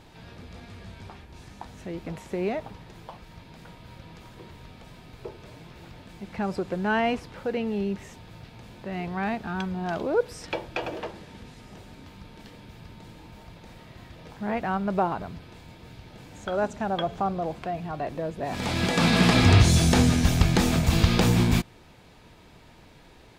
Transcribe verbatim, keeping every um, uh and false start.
So you can see it. It comes with a nice puddingy thing right on the, whoops, right on the bottom. So that's kind of a fun little thing how that does that.